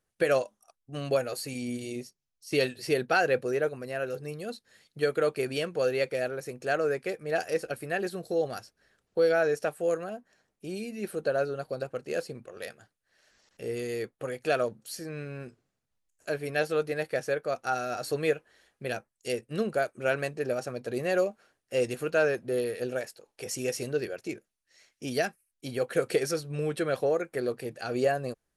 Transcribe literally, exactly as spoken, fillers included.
Pero mm, bueno, si, si el, si el padre pudiera acompañar a los niños, yo creo que bien podría quedarles en claro de que, mira, es, al final es un juego más. Juega de esta forma y disfrutarás de unas cuantas partidas sin problema. Eh, porque claro, sin- al final solo tienes que hacer co- a- asumir, mira, eh, nunca realmente le vas a meter dinero, eh, disfruta del de, el resto, que sigue siendo divertido. Y ya, y yo creo que eso es mucho mejor que lo que habían